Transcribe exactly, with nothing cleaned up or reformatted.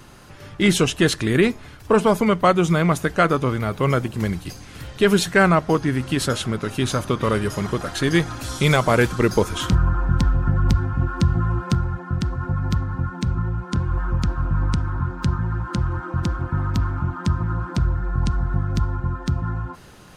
Ίσως και σκληροί, προσπαθούμε πάντως να είμαστε κατά το δυνατόν αντικειμενικοί. Και φυσικά να πω ότι η δική σας συμμετοχή σε αυτό το ραδιοφωνικό ταξίδι είναι απαραίτητη προϋπόθεση.